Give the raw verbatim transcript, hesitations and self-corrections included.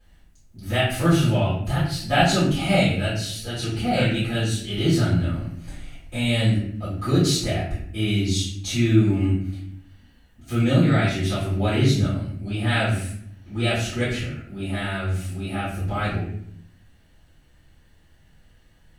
That first of all, that's that's okay. That's that's okay because it is unknown. And a good step is to familiarize yourself with what is known. We have we have scripture. We have we have the Bible.